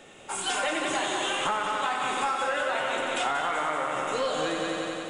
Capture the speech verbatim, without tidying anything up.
Let me tell you. Huh? Like you, my third, like you. All right, hold on, hold on. Look.